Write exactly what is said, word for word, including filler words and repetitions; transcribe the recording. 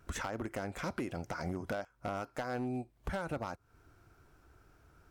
ใช้บริการค้าปลีกต่างๆอยู่แต่การแพร่ระบาด